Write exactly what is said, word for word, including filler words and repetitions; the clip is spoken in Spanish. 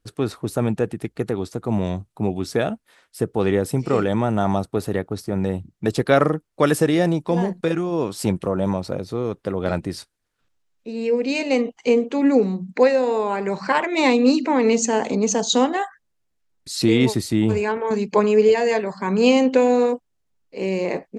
pues justamente a ti te- que te gusta como, como bucear, se podría sin Sí, problema, nada más pues sería cuestión de, de checar cuáles serían y cómo, claro. pero sin problema, o sea, eso te lo Y, garantizo. y Uriel, en, en Tulum, ¿puedo alojarme ahí mismo en esa, en esa zona? Sí, sí, Tengo, sí. digamos, disponibilidad de alojamiento. Eh,